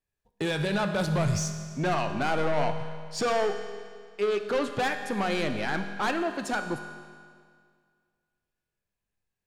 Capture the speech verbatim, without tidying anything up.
Yeah, they're not best buddies. No, not at all. So it goes back to Miami. I'm, I don't know if it's happened before.